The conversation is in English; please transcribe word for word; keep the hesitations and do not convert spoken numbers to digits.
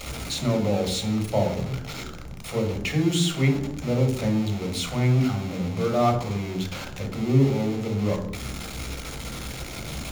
snowballs soon followed, for the two sweet little things would swing on the burdock leaves that grew over the brook.